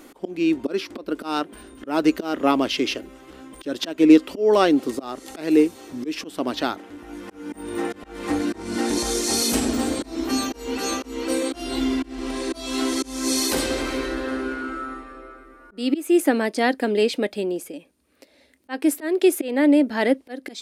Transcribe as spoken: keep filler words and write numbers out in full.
होंगी वरिष्ठ पत्रकार राधिका रामाशेषन। चर्चा के लिए थोड़ा इंतजार, पहले विश्व समाचार। बीबीसी समाचार कमलेश मठेनी से। पाकिस्तान की सेना ने भारत पर